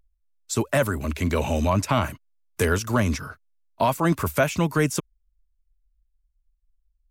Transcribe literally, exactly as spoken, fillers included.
so everyone can go home on time. There's Grainger, offering professional-grade support.